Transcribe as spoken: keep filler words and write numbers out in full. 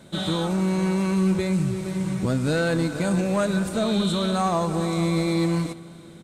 به وذلك هو الفوز العظيم.